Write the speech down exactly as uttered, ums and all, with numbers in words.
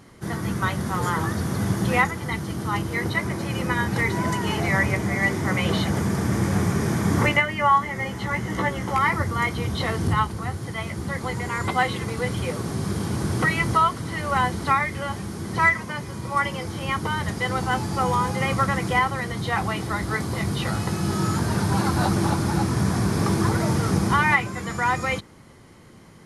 Something might fall out. Do you have a connecting flight here? Check the T V monitors in the gate area for your information. We know you all have many choices when you fly. We're glad you chose Southwest today. It's certainly been our pleasure to be with you. For you folks who uh, started, uh, started with us this morning in Tampa and have been with us so long today, we're going to gather in the jetway for a group picture. All right, from the Broadway